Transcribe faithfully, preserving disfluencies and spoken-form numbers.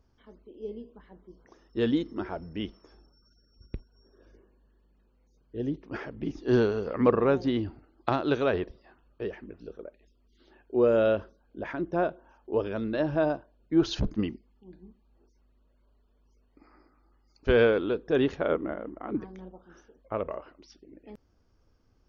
يليت محبيت يليت محبيت يليت محبيت آه عمر الرازي آه الغرايري أي أحمد الغرايري ولحنتها وغناها يوسف تميم في التاريخ عندك أربعة وخمسين